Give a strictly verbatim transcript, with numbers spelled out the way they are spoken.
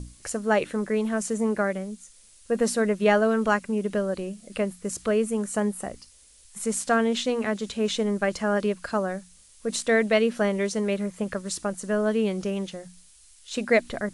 of light from greenhouses and gardens, with a sort of yellow and black mutability against this blazing sunset, this astonishing agitation and vitality of color, which stirred Betty Flanders and made her think of responsibility and danger. She gripped